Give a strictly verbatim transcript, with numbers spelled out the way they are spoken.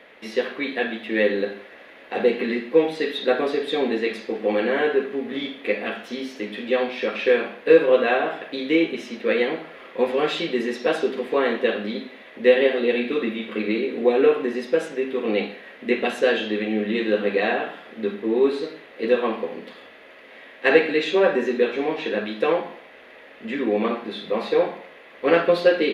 Les circuits habituels, avec les concep- la conception des expos promenades, publics, artistes, étudiants, chercheurs, œuvres d'art, idées et citoyens ont franchi des espaces autrefois interdits, derrière les rideaux des vies privées, ou alors des espaces détournés, des passages devenus lieux de regard, de pause et de rencontre. Avec les choix des hébergements chez l'habitant, dû au manque de subventions, on a constaté